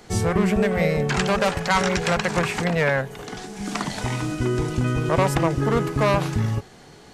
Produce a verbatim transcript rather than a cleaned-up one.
z różnymi dodatkami, dlatego świnie rosną krótko.